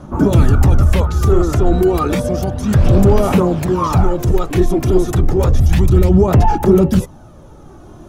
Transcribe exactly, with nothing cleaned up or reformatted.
Bah, y'a pas de vaccin sans moi, les sont gentils pour moi. Sans bois, en boîte, les ambiances de boîte. Tu veux de la watt, de la